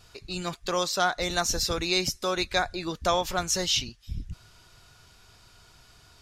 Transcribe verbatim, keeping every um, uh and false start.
Inostroza en la asesoría histórica y Gustavo Franceschi.